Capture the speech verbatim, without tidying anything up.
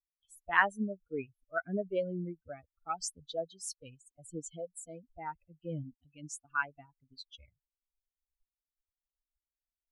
A spasm of grief or unavailing regret crossed the judge's face as his head sank back again against the high back of his chair.